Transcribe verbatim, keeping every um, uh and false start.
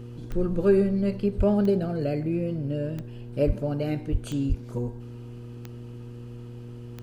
Poule brune qui pondait dans la lune, elle pondait un petit coq.